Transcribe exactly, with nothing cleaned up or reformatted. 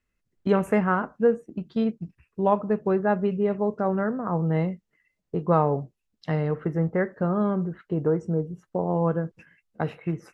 iam ser rápidas e que logo depois a vida ia voltar ao normal, né? Igual, é, eu fiz o intercâmbio, fiquei dois meses fora, acho que isso